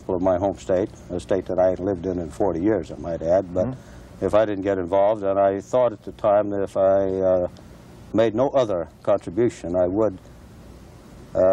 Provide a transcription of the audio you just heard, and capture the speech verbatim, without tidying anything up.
for my home state, a state that I hadn't lived in in forty years, I might add. But mm-hmm. if I didn't get involved, and I thought at the time that if I uh, made no other contribution, I would